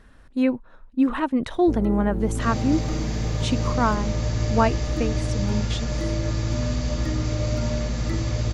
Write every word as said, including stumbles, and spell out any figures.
You, you haven't told anyone of this, have you? She cried, white-faced and anxious.